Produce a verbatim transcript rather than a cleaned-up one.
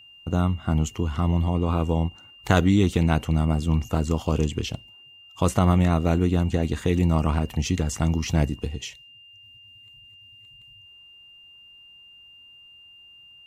آدم هنوز تو همون حال و هوام، طبیعیه که نتونم از اون فضا خارج بشم. خواستم همین اول بگم که اگه خیلی ناراحت میشید اصلا گوش ندید بهش.